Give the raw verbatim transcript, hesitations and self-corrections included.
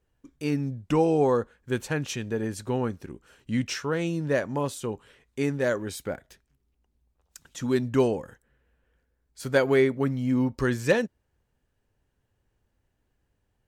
endure the tension that it's going through. You train that muscle in that respect to endure. So that way, when you present